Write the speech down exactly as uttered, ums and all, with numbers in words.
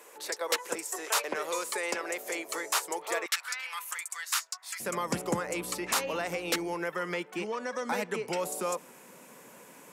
Check, I replace it. And the hood saying I'm their favorite. Smoke jetty, my fragrance. She said my wrist going ape shit. All I hating, you won't never make it. You won't never make it. I had to boss up.